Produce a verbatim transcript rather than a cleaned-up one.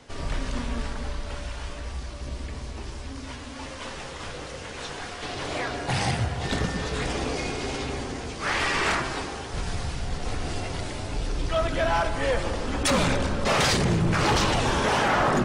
Get out of here!